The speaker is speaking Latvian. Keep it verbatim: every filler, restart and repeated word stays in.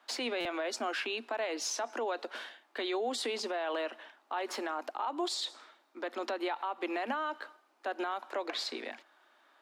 Sīvajiem vai es no šī pareizi saprotu, ka jūsu izvēle ir aicināt abus, bet nu tad, ja abi nenāk, tad nāk progresīvie.